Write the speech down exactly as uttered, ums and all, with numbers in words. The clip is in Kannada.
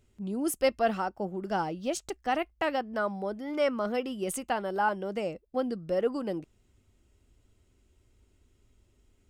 ನ್ಯೂಸ್ ಪೇಪರ್ ಹಾಕೋ ಹುಡ್ಗ ಎಷ್ಟ್ ಕರೆಕ್ಟಾಗ್ ಅದ್ನ ಮೊದಲ್ನೇ ಮಹಡಿಗ್ ಎಸಿತಾನಲ ಅನ್ನೋದೇ ಒಂದ್ ಬೆರಗು ನಂಗೆ.